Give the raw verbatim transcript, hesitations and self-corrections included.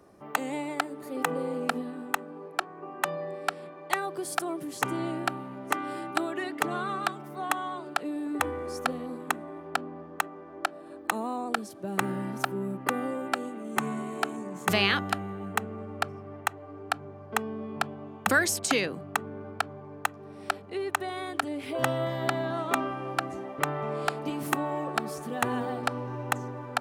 En geeft leven. Elke storm verstilt door de kracht van uw stem. Alles buigt voor koning Jezus. Vamp. Verse two. U bent de held die voor ons strijdt.